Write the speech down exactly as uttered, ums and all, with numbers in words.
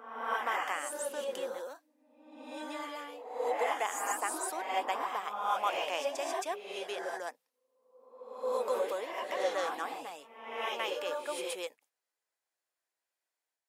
mà cả xưa kia nữa. Như Lai cũng đã sáng suốt đánh bại mọi kẻ tranh chấp biện luận. Cùng với các lời nói này, Ngài kể câu chuyện